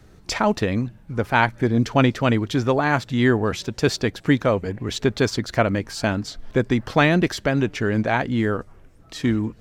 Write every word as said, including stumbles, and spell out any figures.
touting the fact that in twenty twenty, which is the last year where statistics, pre-COVID, where statistics kind of make sense, that the planned expenditure in that year to